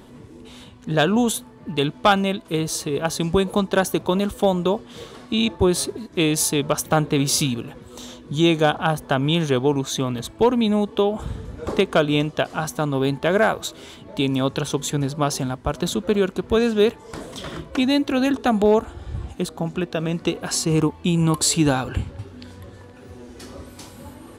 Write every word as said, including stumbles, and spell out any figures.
La luz del panel es, eh, hace un buen contraste con el fondo y pues es eh, bastante visible. Llega hasta mil revoluciones por minuto, te calienta hasta noventa grados. Tiene otras opciones más en la parte superior que puedes ver, y dentro del tambor es completamente acero inoxidable.